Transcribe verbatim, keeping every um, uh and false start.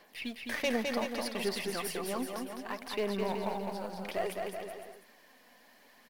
Depuis très longtemps, puisque je suis enseignante, actuellement en classe,